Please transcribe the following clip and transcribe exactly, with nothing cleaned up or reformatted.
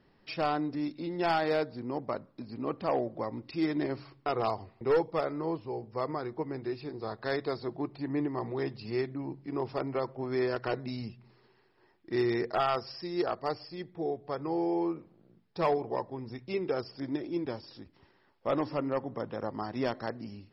Shandi inyaya dzinotaurwa mu T N F ndo panozobva ma recommendations akaita sekuti minimum wage yedu inofanira kuve yakadii. E, asi hapasipo panotaurwa kunzi industry ne industry vanofanira kubhadhara mari yakadii.